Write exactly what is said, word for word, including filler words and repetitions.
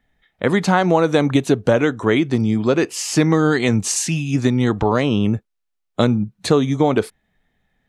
Every time one of them gets a better grade than you, let it simmer and seethe in your brain until you go into